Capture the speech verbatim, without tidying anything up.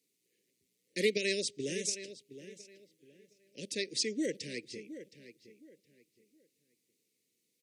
Anybody else blessed? Anybody else blessed? I'll tell you, see, we're a tag team.